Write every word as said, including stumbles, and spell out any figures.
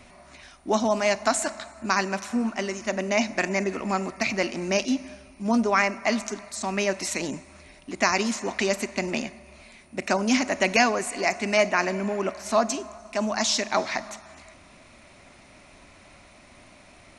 وهو ما يتسق مع المفهوم الذي تبناه برنامج الأمم المتحدة الإنمائي منذ عام ألف وتسعمائة وتسعين لتعريف وقياس التنمية، بكونها تتجاوز الاعتماد على النمو الاقتصادي كمؤشر أوحد،